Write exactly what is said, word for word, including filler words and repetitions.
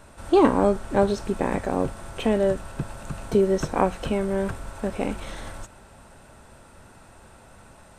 Yeah, I'll, I'll just be back. I'll try to do this off camera. Okay.